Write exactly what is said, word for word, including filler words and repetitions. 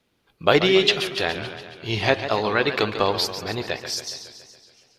By the age of ten, he had already composed many texts.